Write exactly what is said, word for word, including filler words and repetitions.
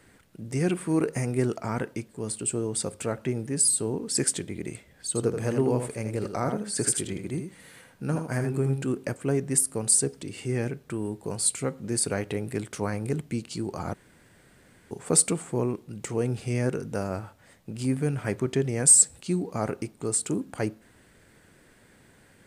Therefore angle R equals to, so subtracting this, so sixty degree. So, so the, the value, value of angle R sixty degree. Now I am going to apply this concept here to construct this right angle triangle P Q R. First of all, drawing here the given hypotenuse Q R equals to five.